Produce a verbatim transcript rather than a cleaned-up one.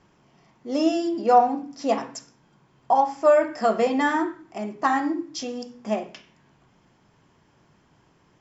Lee Yong Kiat, Orfeur Cavenagh and Tan Chee Teck.